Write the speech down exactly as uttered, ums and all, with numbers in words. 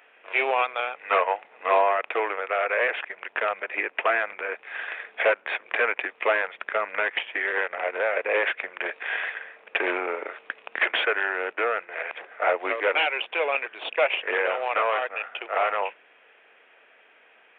You on that? No, no, I told him that I'd ask him to come, that he had planned to, had some tentative plans to come next year, and I'd, I'd ask him to to uh, consider uh, doing that. I, we so got the matter's still under discussion. Yeah, you don't want no, to harden it too much. I don't.